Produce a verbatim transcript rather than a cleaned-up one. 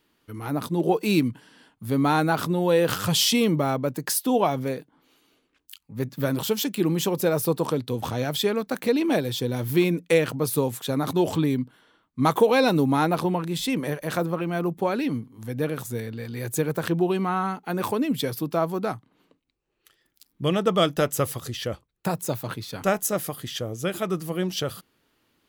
ומה אנחנו רואים, ומה אנחנו חשים בטקסטורה, ו... ו... ואני חושב שכאילו מי שרוצה לעשות אוכל טוב, חייב שיהיה לו את הכלים האלה, של להבין איך בסוף, כשאנחנו אוכלים, מה קורה לנו, מה אנחנו מרגישים, איך הדברים האלו פועלים, ודרך זה לייצר את החיבורים הנכונים שיעשו את העבודה. בואו נדבר על תת סף אחישה. תת סף אחישה. תת סף אחישה, זה אחד הדברים